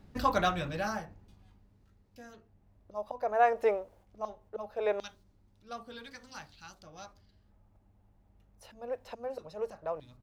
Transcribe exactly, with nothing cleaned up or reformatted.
เข้ากับดาวเหนือไม่ได้แกเราเข้ากันไม่ได้จริงๆเราเราเคยเรียนมาเราเคยเรียนด้วยกันตั้งหลายคลาสแต่ว่าฉันไม่ฉันไม่รู้สึกว่าฉันรู้จักดาวเหนือ